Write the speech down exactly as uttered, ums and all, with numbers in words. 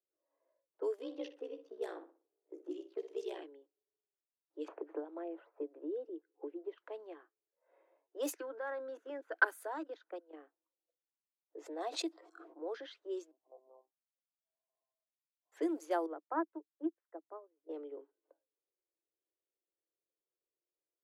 Ты увидишь девять ям с девятью дверями. Если взломаешь все двери, увидишь коня. Если ударом мизинца осадишь коня, значит, можешь ездить на нем. Сын взял лопату и вскопал землю.